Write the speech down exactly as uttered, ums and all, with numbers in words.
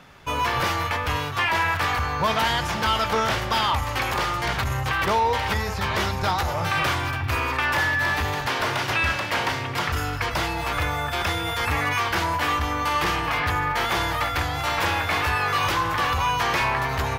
Well, that's not a birthmark. Go kissing the dog.